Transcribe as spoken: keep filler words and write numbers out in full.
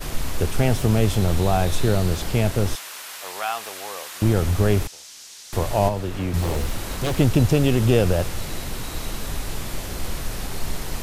the transformation of lives here on this campus, around the world. We are grateful for all that you do. You can continue to give at